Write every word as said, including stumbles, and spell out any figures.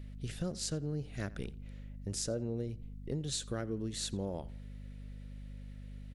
He felt suddenly happy and suddenly indescribably small.